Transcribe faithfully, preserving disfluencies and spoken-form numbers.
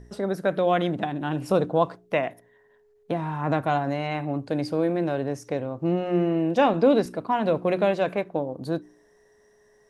私がぶつかって終わりみたいになりそうで怖くって。いやー、だからね、本当にそういう面であれですけど。うーん、じゃあどうですかカナダはこれからじゃあ結構ずっ